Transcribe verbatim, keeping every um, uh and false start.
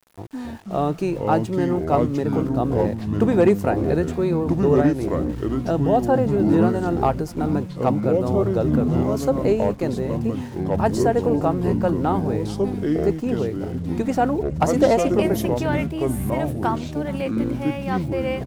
कि ਅੱਜ ਮੈਨੂੰ ਕੰਮ ਮੇਰੇ ਕੋਲ ਕੰਮ ਹੈ ਟੂ ਬੀ ਵੈਰੀ ਫਰੈਂਕ ਇਹਦੇ 'ਚ ਕੋਈ ਹੋਰ ਰਾਏ ਨਹੀਂ ਹੈ ਬਹੁਤ ਸਾਰੇ ਜਿਹਨਾਂ ਦੇ ਨਾਲ ਆਰਟਿਸਟ ਨਾਲ ਮੈਂ ਕੰਮ ਕਰਦਾ ਹਾਂ ਔਰ ਗੱਲ ਕਰਦਾ ਹਾਂ ਸਭ ਇਹ ਕਹਿੰਦੇ ਕਿ ਅੱਜ ਸਾਡੇ ਕੋਲ ਕੰਮ ਹੈ ਕੱਲ ਨਾ ਹੋਏ ਤੇ ਕੀ ਹੋਏਗਾ ਕਿਉਂਕਿ ਸਾਨੂੰ ਅਸੀਂ ਤਾਂ ਐਸੀ ਪ੍ਰੋਫੈਸ਼ਨ ਇਨਸਿਕਿਉਰਿਟੀ ਸਿਰਫ ਕੰਮ ਤੋਂ ਰਿਲੇਟਡ ਹੈ ਜਾਂ ਫਿਰ